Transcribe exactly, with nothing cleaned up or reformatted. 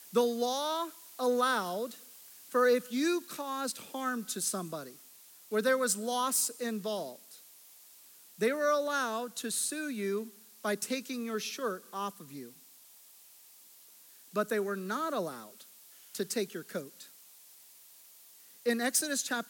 The law allowed for if you caused harm to somebody, where there was loss involved, they were allowed to sue you by taking your shirt off of you. But they were not allowed to take your coat. In Exodus chapter